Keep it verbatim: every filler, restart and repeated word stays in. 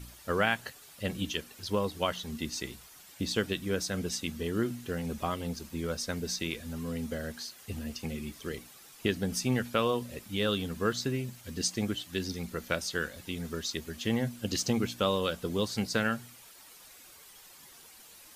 Iraq, and Egypt, as well as Washington, D C He served at U S Embassy Beirut during the bombings of the U S Embassy and the Marine Barracks in nineteen eighty-three. He has been Senior Fellow at Yale University, a Distinguished Visiting Professor at the University of Virginia, a Distinguished Fellow at the Wilson Center,